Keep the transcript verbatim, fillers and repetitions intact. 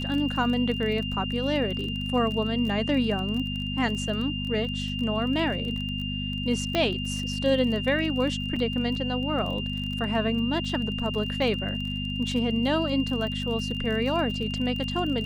uncommon degree of popularity for a woman neither young, handsome, rich, nor married. Miss Bates stood in the very worst predicament in the world for having much of the public favor, and she had no intellectual superiority to make atonement